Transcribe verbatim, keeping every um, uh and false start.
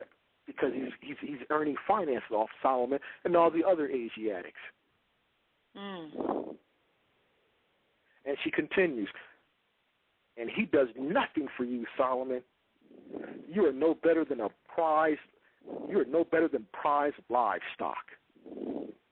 because he's he's, he's earning finances off Solomon and all the other Asiatics. Mm. And she continues, and he does nothing for you, Solomon. You are no better than a prize. You are no better than prize livestock.